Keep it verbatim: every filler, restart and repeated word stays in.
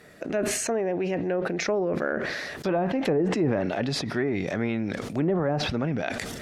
That's something that we had no control over. But I think that is the event. I disagree. I mean, we never asked for the money back.